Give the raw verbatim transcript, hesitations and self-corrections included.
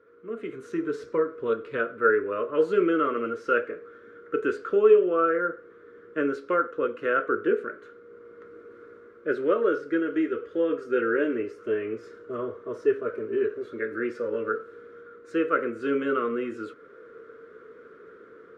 I don't know if you can see this spark plug cap very well. I'll zoom in on them in a second. But this coil wire and the spark plug cap are different. As well as going to be the plugs that are in these things. Well, I'll see if I can, ew, this one got grease all over it. See if I can zoom in on these as well.